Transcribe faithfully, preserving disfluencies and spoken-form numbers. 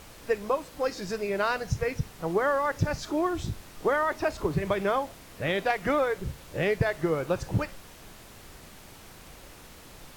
than most places in the United States. And where are our test scores? Where are our test scores? Anybody know? They ain't that good. They ain't that good. Let's quit